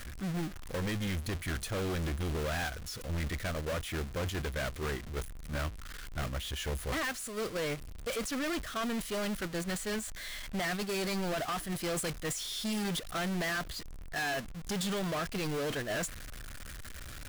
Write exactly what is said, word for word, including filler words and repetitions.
Mm-hmm. Or maybe you've dipped your toe into Google Ads, only to kind of watch your budget evaporate with, no, not much to show for it. Yeah, absolutely. It's a really common feeling for businesses navigating what often feels like this huge, unmapped uh, digital marketing wilderness.